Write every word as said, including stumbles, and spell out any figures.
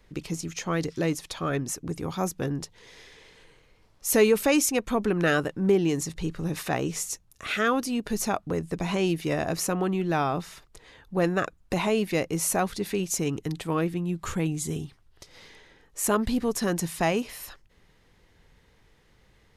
because you've tried it loads of times with your husband. So you're facing a problem now that millions of people have faced. How do you put up with the behaviour of someone you love when that behaviour is self-defeating and driving you crazy? Some people turn to faith.